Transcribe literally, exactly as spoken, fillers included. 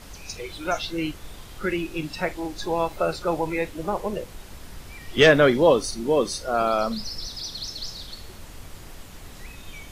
It was actually pretty integral to our first goal when we opened them up, wasn't it? Yeah, no, he was. He was. Um,